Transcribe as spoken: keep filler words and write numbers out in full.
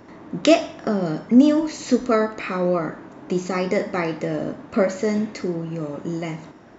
Get a new superpower decided by the person to your left.